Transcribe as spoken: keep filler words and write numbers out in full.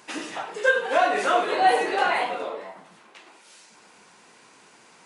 不要你上去。